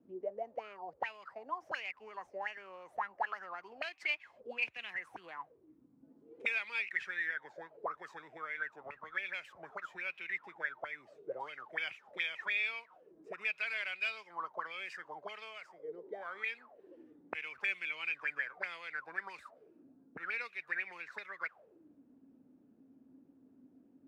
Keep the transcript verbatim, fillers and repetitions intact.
intendente Gustavo Genoso, de aquí de la ciudad de San Carlos de Bariloche, y esto nos decía. Queda mal que yo diga que por qué se eligió Bariloche, porque es la mejor ciudad turística del país, pero bueno, queda, queda feo, sería tan agrandado como los cordobeses con Córdoba, así que no queda bien, pero ustedes me lo van a entender. Bueno, bueno, tenemos, primero que tenemos el Cerro